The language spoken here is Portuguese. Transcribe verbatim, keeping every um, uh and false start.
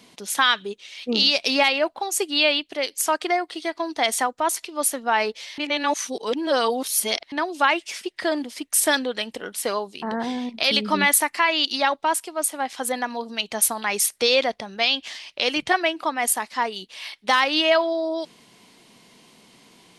sabe? Sim. E, e aí eu conseguia ir pra... Só que daí o que que acontece? Ao passo que você vai... Ele não, fu- não, você não vai ficando, fixando dentro do seu ouvido. Ah, Ele entendi. começa a cair. E ao passo que você vai fazendo a movimentação na esteira também, ele também começa a cair. Daí eu